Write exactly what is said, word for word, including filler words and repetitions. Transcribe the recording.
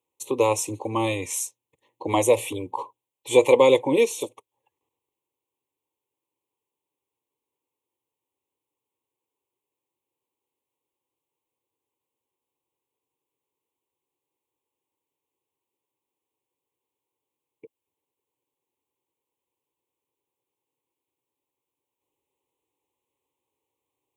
estudar assim com mais, com mais afinco. Tu já trabalha com isso?